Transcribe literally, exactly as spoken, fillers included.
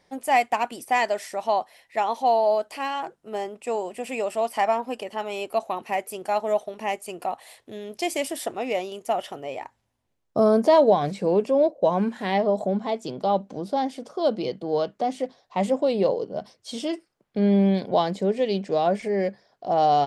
在打比赛的时候，然后他们就就是有时候裁判会给他们一个黄牌警告或者红牌警告，嗯，这些是什么原因造成的呀？嗯，在网球中，黄牌和红牌警告不算是特别多，但是还是会有的。其实，嗯，网球这里主要是。